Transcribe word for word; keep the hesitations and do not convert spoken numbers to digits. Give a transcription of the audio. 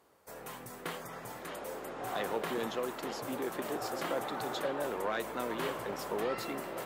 I hope you enjoyed this video. If you did, subscribe to the channel right now here. Thanks for watching.